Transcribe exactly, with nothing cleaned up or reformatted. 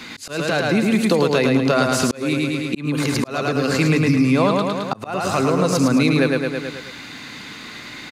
ישראל תעדיף לפתור את העימות הצבאי עם חיזבאללה בדרכים מדיניות, אבל חלון הזמנים